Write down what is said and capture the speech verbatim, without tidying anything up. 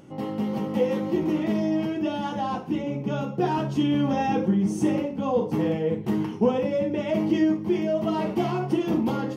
If you knew that I think about you every single day, would it make you feel like I'm too much?